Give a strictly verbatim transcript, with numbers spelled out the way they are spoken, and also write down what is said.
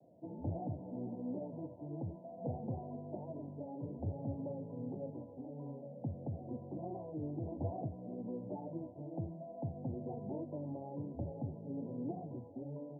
Never